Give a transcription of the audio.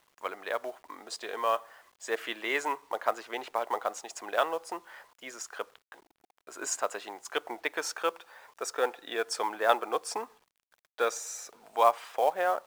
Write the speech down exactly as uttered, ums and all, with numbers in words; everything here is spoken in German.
weil im Lehrbuch müsst ihr immer sehr viel lesen, man kann sich wenig behalten, man kann es nicht zum Lernen nutzen. Dieses Skript, es ist tatsächlich ein Skript, ein dickes Skript, das könnt ihr zum Lernen benutzen. Das war vorher